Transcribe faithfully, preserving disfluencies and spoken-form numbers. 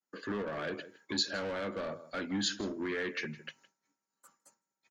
Fluoride is however a useful reagent.